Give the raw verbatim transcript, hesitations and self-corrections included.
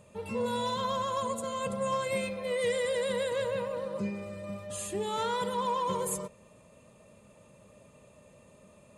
The clouds are drawing near, shadows